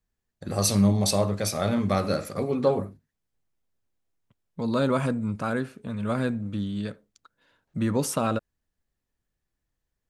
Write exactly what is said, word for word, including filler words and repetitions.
اللي حصل ان هم صعدوا كاس عالم بعد في اول دوره. والله الواحد انت عارف يعني الواحد بي بيبص على